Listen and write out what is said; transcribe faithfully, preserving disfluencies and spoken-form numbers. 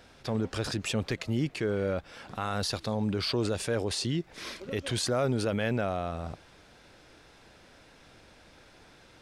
Un certain nombre de prescriptions techniques, euh, à un certain nombre de choses à faire aussi. Et tout cela nous amène à...